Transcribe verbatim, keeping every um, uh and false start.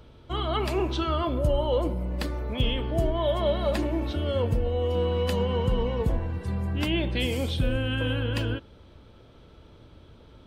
望着我，你望着我，一定是。